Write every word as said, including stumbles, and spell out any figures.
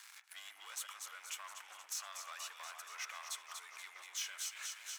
wie U S-Präsident Trump und zahlreiche weitere Staats- und Regierungschefs